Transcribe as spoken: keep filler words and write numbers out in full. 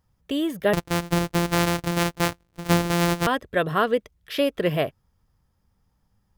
छत्तीसगढ़ प्रभावित क्षेत्र है।